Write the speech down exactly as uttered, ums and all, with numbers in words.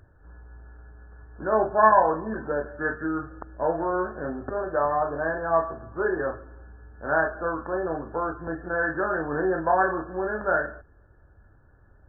You know, Paul used that scripture over in the synagogue in Antioch of Pisidia in Acts thirteen on the first missionary journey when he and Barnabas went in there.